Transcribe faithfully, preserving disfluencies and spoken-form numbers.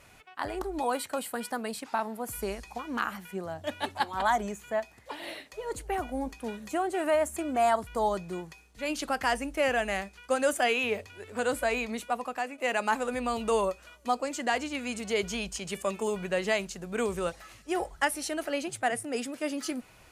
Além do Mosca, os fãs também shippavam você com a Marvila e com a Larissa. E eu te pergunto, de onde veio esse mel todo? Gente, com a casa inteira, né? Quando eu saí, quando eu saí, me shippava com a casa inteira. A Marvila me mandou uma quantidade de vídeo de edit, de fã-clube da gente, do Brúvila. E eu assistindo, eu falei, gente, parece mesmo que a gente